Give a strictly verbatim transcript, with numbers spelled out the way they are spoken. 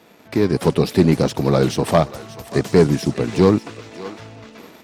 de fotos cínicas como la del sofá de Pedro y Super Yol,